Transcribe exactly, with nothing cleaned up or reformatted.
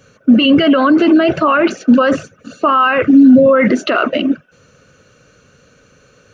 Being alone with my thoughts was far more disturbing.